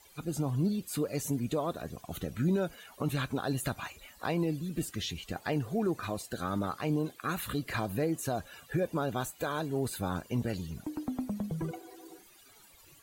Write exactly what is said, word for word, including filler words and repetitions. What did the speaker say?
gab es noch nie zu essen wie dort, also auf der Bühne, und wir hatten alles dabei. Eine Liebesgeschichte, ein Holocaust-Drama, einen Afrika-Wälzer. Hört mal, was da los war in Berlin.